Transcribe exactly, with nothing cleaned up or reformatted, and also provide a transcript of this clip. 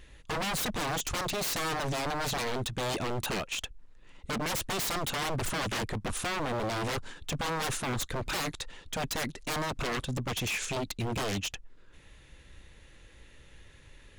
I will suppose twenty-seven of the enemy's line to be untouched. It must be some time before they could perform a manoeuvre to bring their force compact to attack any part of the British fleet engaged.